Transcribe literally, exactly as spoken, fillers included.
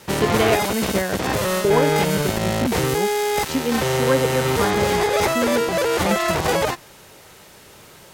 So today I want to share four things that you can do to ensure that your content is truly intentional